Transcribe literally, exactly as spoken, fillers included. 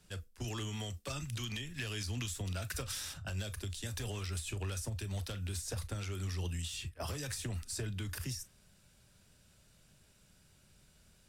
n'a pour le moment pas donné les raisons de son acte. Un acte qui interroge sur la santé mentale de certains jeunes aujourd'hui. La réaction, celle de Christ.